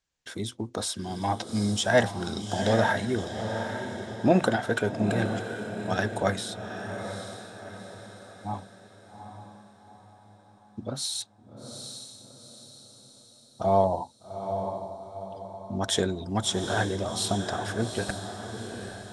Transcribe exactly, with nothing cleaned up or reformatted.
الفيسبوك بس ما ما أعت مش عارف الموضوع ده حقيقي والّا لأ، ممكن على فكرة يكون جاله يعني، هو لعيب كويس. آه. بس. آه. ماتش ال ماتش الأهلي ده أصلًا بتاع أفريقيا